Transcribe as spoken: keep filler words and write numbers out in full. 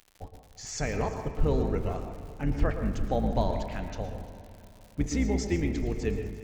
sail up the Pearl River and threaten to bombard Canton. With Seymour steaming towards him,